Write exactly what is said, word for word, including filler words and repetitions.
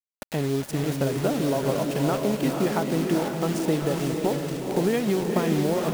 and you will simply select the logger option. Now in case you happen to unsave that info, over here you will find more